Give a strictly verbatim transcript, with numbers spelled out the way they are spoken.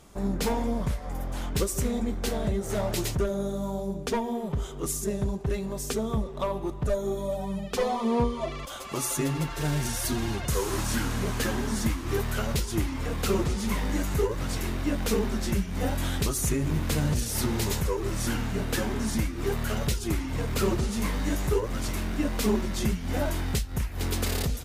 Bom, você me traz algo tão bom. Você não tem noção, algo tão bom. Você me traz isso todo dia, todo dia, todo dia, todo dia, todo dia, todo dia. Você me traz isso todo dia, todo dia, todo dia, todo dia, todo dia, todo dia.